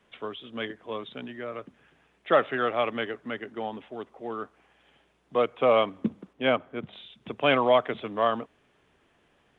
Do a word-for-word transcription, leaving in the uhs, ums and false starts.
versus make it close. And you got to try to figure out how to make it make it go in the fourth quarter. But um, yeah, it's to play in a raucous environment.